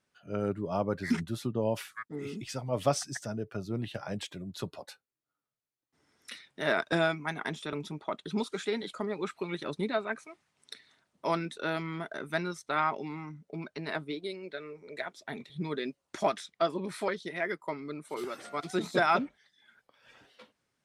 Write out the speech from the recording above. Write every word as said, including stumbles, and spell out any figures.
Äh, du arbeitest in Düsseldorf. Ich, ich sag mal, was ist deine persönliche Einstellung zur Pott? Ja, äh, meine Einstellung zum Pott. Ich muss gestehen, ich komme ja ursprünglich aus Niedersachsen. Und ähm, wenn es da um, um N R W ging, dann gab es eigentlich nur den Pott. Also bevor ich hierher gekommen bin, vor über zwanzig Jahren.